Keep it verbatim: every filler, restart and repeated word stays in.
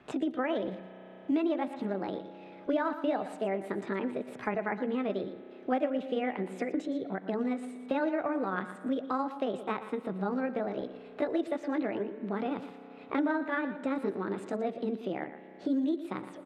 to be brave. Many of us can relate. We all feel scared sometimes. It's part of our humanity. Whether we fear uncertainty or illness, failure or loss, we all face that sense of vulnerability that leaves us wondering, what if? And while God doesn't want us to live in fear, He meets us